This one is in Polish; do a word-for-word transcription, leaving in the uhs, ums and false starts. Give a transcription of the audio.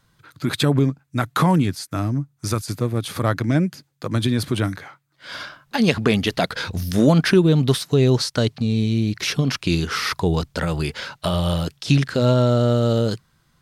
który chciałbym na koniec nam zacytować fragment. To będzie niespodzianka. A niech będzie tak. Włączyłem do swojej ostatniej książki Szkoła trawy kilka